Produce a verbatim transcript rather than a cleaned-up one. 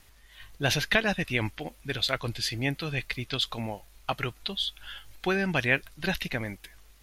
Las escalas de tiempo de los acontecimientos descritos como "abruptos" pueden variar drásticamente.